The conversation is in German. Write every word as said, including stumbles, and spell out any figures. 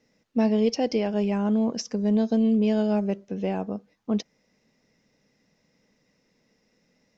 Margherita De Arellano ist Gewinnerin mehrerer Wettbewerbe, unter